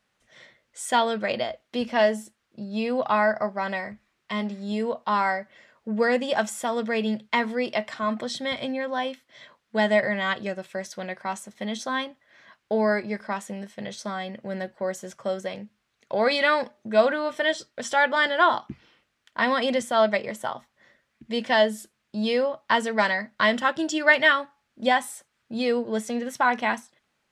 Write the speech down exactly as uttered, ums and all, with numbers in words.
Celebrate it, because you are a runner and you are worthy of celebrating every accomplishment in your life, whether or not you're the first one to cross the finish line, or you're crossing the finish line when the course is closing, or you don't go to a finish a start line at all. I want you to celebrate yourself, because you, as a runner, I'm talking to you right now. Yes, you listening to this podcast,